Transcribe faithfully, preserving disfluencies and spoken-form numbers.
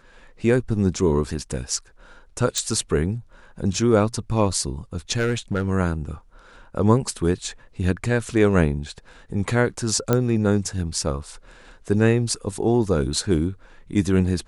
He opened the drawer of his desk, touched the spring, and drew out a parcel of cherished memoranda, amongst which he had carefully arranged, in characters only known to himself, the names of all those who, either in his